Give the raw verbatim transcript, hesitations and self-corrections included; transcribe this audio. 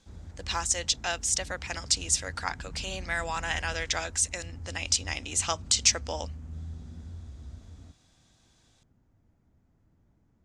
the passage of stiffer penalties for crack cocaine, marijuana, and other drugs in the nineteen nineties helped to triple